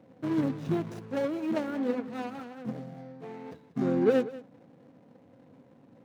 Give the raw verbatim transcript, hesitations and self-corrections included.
the chips laid on your heart. Well, if